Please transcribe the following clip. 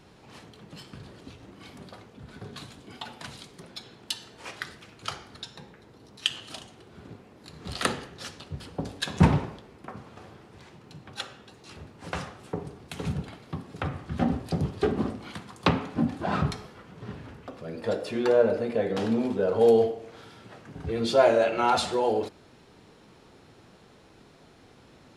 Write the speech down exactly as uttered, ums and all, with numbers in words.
If I can cut through that, I think I can remove that whole inside of that nostril.